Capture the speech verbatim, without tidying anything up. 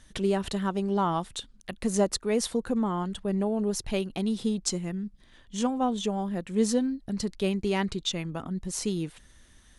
After having laughed at Cosette's graceful command when no one was paying any heed to him, Jean Valjean had risen and had gained the antechamber unperceived.